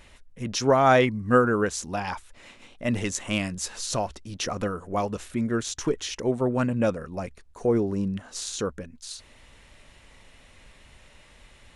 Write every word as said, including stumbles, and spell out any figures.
A dry, murderous laugh, and his hands sought each other while the fingers twitched over one another like coiling serpents.